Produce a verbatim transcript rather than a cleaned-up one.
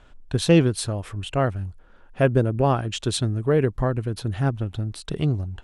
to save itself from starving, had been obliged to send the greater part of its inhabitants to England.